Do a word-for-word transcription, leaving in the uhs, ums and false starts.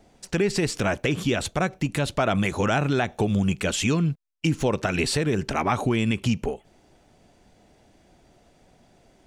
Tres estrategias prácticas para mejorar la comunicación y fortalecer el trabajo en equipo.